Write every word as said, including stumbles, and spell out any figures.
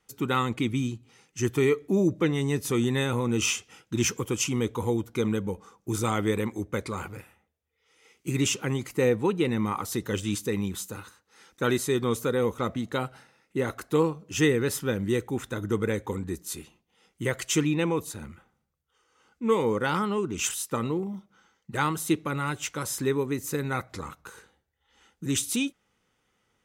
studánky ví, že to je úplně něco jiného, než když otočíme kohoutkem nebo uzávěrem u pet lahve. I když ani k té vodě nemá asi každý stejný vztah. Ptali se jednoho starého chlapíka, jak to, že je ve svém věku v tak dobré kondici. Jak čelí nemocem. No, ráno, když vstanu, dám si panáčka slivovice na tlak. Když cítím,